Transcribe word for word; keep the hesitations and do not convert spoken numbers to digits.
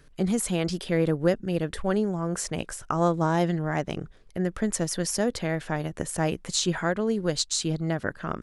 In his hand he carried a whip made of twenty long snakes, all alive and writhing, and the princess was so terrified at the sight that she heartily wished she had never come.